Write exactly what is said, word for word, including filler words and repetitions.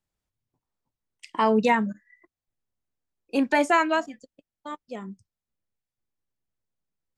Aullamos. Empezando así, tú- aullamos.